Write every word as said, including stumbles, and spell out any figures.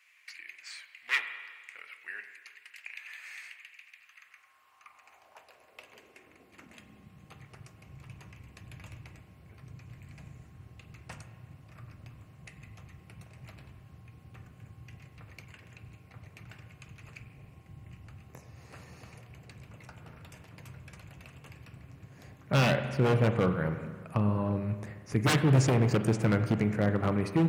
Whoa, that was weird. Alright, so there's my program. Um, it's exactly the same, except this time I'm keeping track of how many students